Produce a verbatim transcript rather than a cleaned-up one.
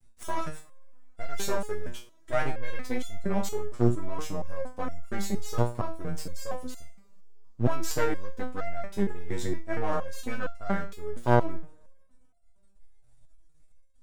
five. Better self-image. Guided meditation can also improve emotional health by increasing self-confidence and self-esteem. One study looked at brain activity using an M R I scanner prior to and following